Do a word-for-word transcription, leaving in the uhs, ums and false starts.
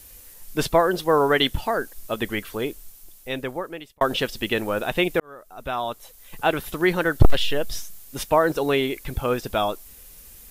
The Spartans were already part of the Greek fleet, and there weren't many Spartan ships to begin with. I think there were about, out of three hundred plus ships, the Spartans only composed about